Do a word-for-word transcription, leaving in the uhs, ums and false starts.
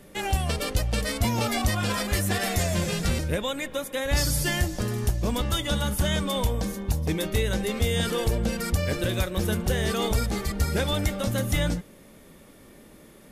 Qué bonito es quererse, como tú y yo lo hacemos, sin mentiras ni miedo, entregarnos enteros. Qué bonito se siente.